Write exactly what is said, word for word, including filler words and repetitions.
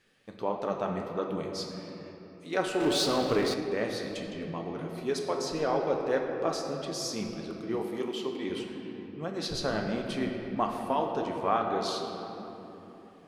eventual tratamento da doença. E a solução para esse déficit de mamografias pode ser algo até bastante simples, eu queria ouvi-lo sobre isso. Não é necessariamente uma falta de vagas